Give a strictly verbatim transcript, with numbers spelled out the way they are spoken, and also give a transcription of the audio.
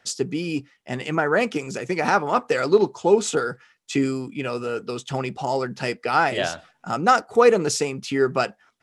to be, and in my rankings, I think I have them up there a little closer to, you know, the, those Tony Pollard type guys. Yeah. Um, not quite on the same tier, but